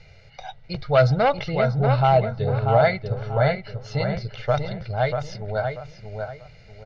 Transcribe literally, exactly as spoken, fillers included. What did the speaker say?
It was Nochlin who had the right of way since the traffic lights were